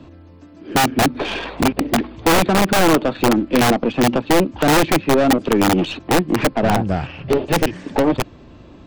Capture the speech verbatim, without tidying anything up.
Únicamente una anotación, en la presentación también soy ciudadano treviñés, ¿eh? Para, es decir, conozco